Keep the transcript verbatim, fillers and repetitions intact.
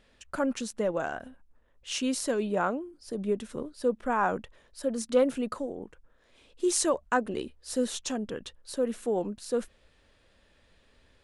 conscious they were. She so young, so beautiful, so proud, so disdainfully cold. He so ugly, so stunted, so deformed, so